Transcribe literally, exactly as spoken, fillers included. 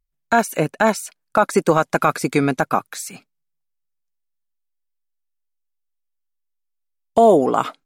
S and S kaksituhattakaksikymmentäkaksi. Oula.